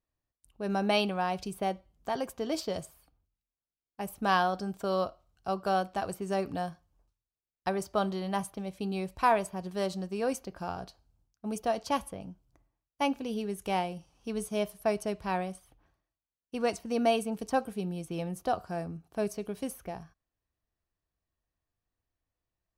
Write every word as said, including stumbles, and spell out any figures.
When my main arrived, he said, "That looks delicious." I smiled and thought, oh God, that was his opener. I responded and asked him if he knew if Paris had a version of the Oyster card, and we started chatting. Thankfully he was gay. He was here for Photo Paris. He works for the amazing photography museum in Stockholm, Fotografiska.